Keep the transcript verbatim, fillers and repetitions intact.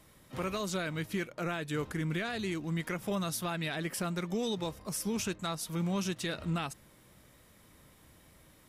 Продолжаем эфир радио Крим Реалии. У микрофона с вами Александр Голубов. Слушать нас вы можете на